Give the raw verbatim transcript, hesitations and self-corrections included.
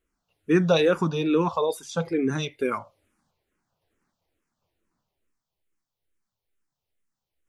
بيبدأ ياخد ايه اللي هو خلاص الشكل النهائي بتاعه.